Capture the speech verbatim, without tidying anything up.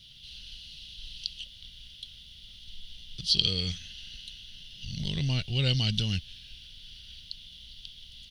Let's, uh, what am I, what am I doing?